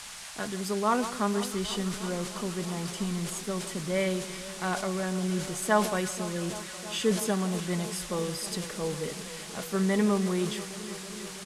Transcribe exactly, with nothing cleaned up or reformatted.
Uh, there was a lot of conversation throughout COVID nineteen and still today uh, around the need to self-isolate should someone have been exposed to COVID. Uh, for minimum wage